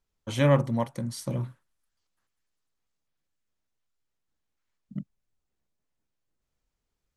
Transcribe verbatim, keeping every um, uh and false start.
جيرارد مارتن الصراحة.